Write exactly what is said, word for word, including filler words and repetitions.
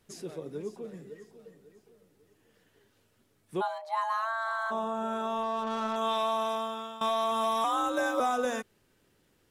استفاده بکنید.